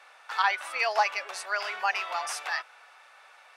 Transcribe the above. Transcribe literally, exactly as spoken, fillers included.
I feel like it was really money well spent.